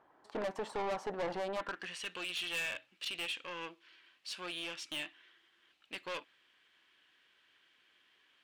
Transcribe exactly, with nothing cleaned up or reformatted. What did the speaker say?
S tím nechceš souhlasit veřejně, protože se bojíš, že přijdeš o svoji jasně jako